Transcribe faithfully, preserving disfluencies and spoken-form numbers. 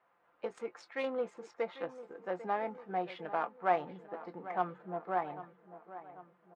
It's extremely suspicious that there's no information about brains that didn't come from a brain.